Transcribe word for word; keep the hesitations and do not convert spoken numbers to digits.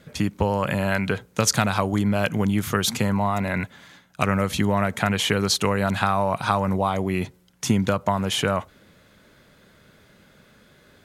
people. And that's kind of how we met when you first came on. And I don't know if you want to kind of share the story on how, how and why we teamed up on the show.